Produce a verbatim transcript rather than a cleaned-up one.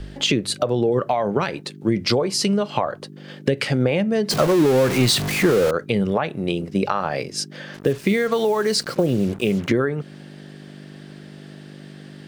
statutes of the Lord are right, rejoicing the heart. The commandment of the Lord is pure, enlightening the eyes. The fear of the Lord is clean, enduring